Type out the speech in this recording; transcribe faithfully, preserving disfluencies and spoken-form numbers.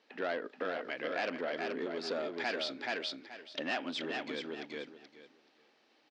Driver, or Adam Driver. Adam Driver. It was uh, Patterson. Patterson. And that one's really good. Really good.